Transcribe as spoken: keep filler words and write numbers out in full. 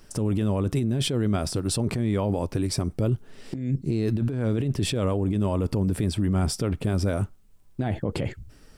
originalet innan jag kör remastered. Sån kan ju jag vara till exempel. Mm. Du behöver inte köra originalet om det finns remastered, kan jag säga. Nej, okej. Okay.